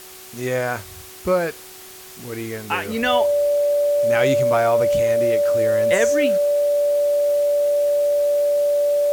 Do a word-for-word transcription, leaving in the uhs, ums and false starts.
Yeah, but what are you going to do? Uh, you know... Now you can buy all the candy at clearance. Every